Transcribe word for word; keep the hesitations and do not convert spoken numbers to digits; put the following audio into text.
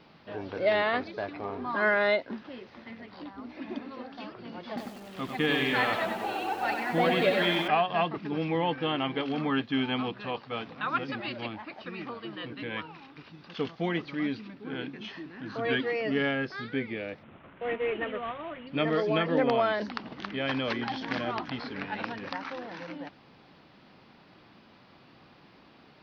Yeah. Back on. All right. Okay. Uh, forty-three. I'll, I'll, when we're all done, I've got one more to do. Then we'll talk about. I want somebody to picture me holding that big one. So forty-three is, uh, is the big. Is yeah, this is a big guy. forty-three is number. Number number one. Number, number one. one. Yeah, I know. You just want to have a piece of me.